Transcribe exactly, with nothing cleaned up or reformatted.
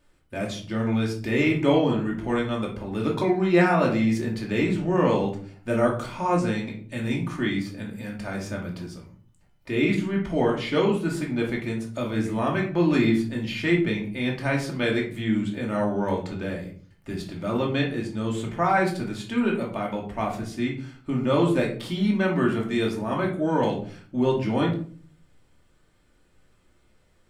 That's journalist Dave Dolan reporting on the political realities in today's world that are causing an increase in anti-Semitism. Dave's report shows the significance of Islamic beliefs in shaping anti-Semitic views in our world today. This development is no surprise to the student of Bible prophecy who knows that key members of the Islamic world will join